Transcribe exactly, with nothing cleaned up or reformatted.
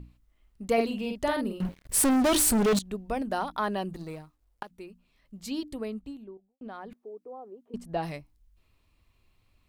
ਡੈਲੀਗੇਟਾਂ ਨੇ ਸੁੰਦਰ ਸੂਰਜ ਡੁੱਬਣ ਦਾ ਆਨੰਦ ਲਿਆ ਅਤੇ ਜੀ ਟਵੰਟੀ ਲੋਗੋ ਨਾਲ ਫੋਟੋਆਂ ਵੀ ਖਿੱਚਦਾ ਹੈ।